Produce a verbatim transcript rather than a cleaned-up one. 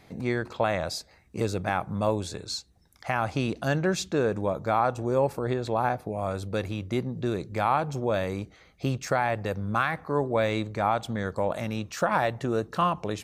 Year class is about Moses, how he understood what God's will for his life was, but he didn't do it God's way. He tried to microwave God's miracle, and he tried to accomplish